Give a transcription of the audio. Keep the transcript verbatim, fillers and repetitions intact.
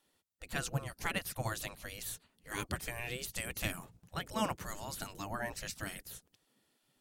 Because when your credit scores increase, your opportunities do too, like loan approvals and lower interest rates.